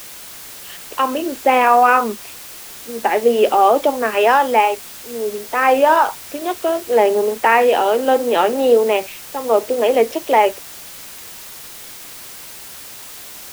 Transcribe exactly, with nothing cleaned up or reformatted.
Ông biết làm sao không? Tại vì ở trong này á là người miền Tây á, thứ nhất á, là người miền Tây ở lên ở nhiều nè, xong rồi tôi nghĩ là chắc là